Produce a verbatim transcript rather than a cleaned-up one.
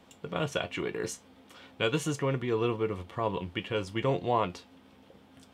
the mouse actuators. Now this is going to be a little bit of a problem because we don't want